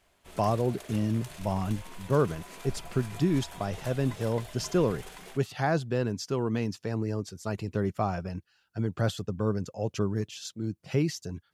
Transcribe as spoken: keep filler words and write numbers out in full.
bottled in bond bourbon. It's produced by Heaven Hill Distillery, which has been and still remains family owned since nineteen thirty-five. And I'm impressed with the bourbon's ultra rich, smooth taste and